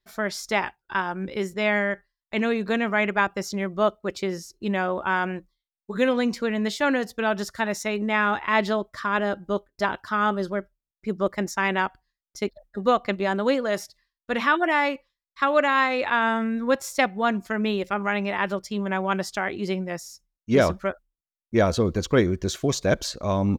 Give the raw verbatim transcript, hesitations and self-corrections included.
first step? Um, is there, I know you're going to write about this in your book, which is, you know, um, we're going to link to it in the show notes, but I'll just kind of say now agile kata book dot com is where people can sign up to get the book and be on the wait list. But how would I, how would I, um, what's step one for me if I'm running an agile team and I want to start using this, yeah. this approach? Yeah, so that's great. There's four steps. Um,